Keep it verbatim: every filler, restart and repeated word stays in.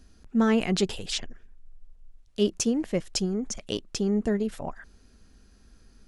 My Education, eighteen fifteen to eighteen thirty-four.